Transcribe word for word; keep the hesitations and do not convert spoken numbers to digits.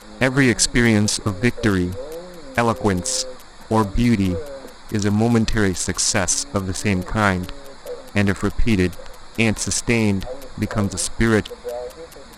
Every experience of victory, eloquence, or beauty is a momentary success of the same kind, and if repeated and sustained, becomes a spirit